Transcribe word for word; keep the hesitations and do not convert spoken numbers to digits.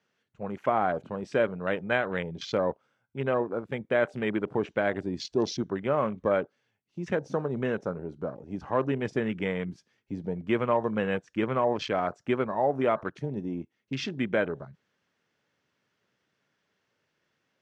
twenty-five, twenty-seven, right in that range. So, you know, I think that's maybe the pushback is that he's still super young, but he's had so many minutes under his belt. He's hardly missed any games. He's been given all the minutes, given all the shots, given all the opportunity. He should be better by now.